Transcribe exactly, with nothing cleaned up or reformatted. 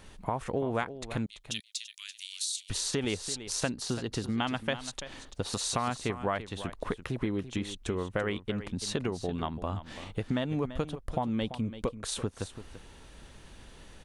After all that can be conducted by these supercilious censors, it is manifest the society of writers would quickly be reduced to a very inconsiderable number if men were put upon making books with the